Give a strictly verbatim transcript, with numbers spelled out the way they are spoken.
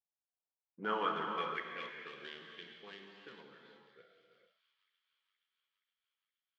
No other public health program can claim similar success.